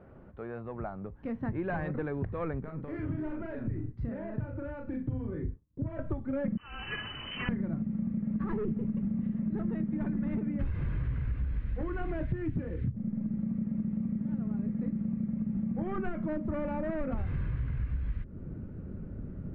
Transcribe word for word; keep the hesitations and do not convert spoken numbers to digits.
estoy desdoblando. Y la gente le gustó, le encantó. Y finalmente, de estas tres actitudes, ¿cuál tú crees que es negra? Ay, lo metió al medio. Una metiche. No lo va a decir. Una controladora.